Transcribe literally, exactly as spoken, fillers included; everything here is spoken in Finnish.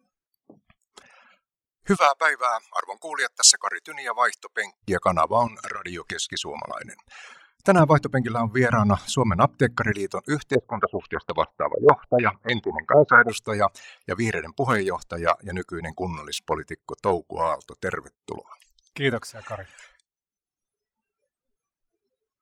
Hyvää päivää, arvon kuulijat, tässä Kari Tyni ja Vaihtopenkki ja kanava on Radio Keski-Suomalainen. Tänään Vaihtopenkillä on vieraana Suomen Apteekkariliiton yhteiskuntasuhteesta vastaava johtaja, entinen kansanedustaja ja vihreiden puheenjohtaja ja nykyinen kunnallispoliitikko Touko Aalto. Tervetuloa. Kiitoksia, Kari.